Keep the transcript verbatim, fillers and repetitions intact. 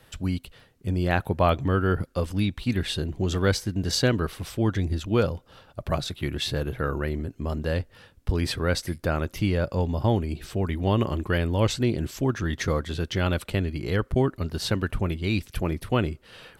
This week in the Aquebogue murder of Lee Peterson was arrested in December for forging his will, a prosecutor said at her arraignment Monday. Police arrested Donatia O'Mahony, forty-one, on grand larceny and forgery charges at John F. Kennedy Airport on December twenty-eighth, twenty twenty.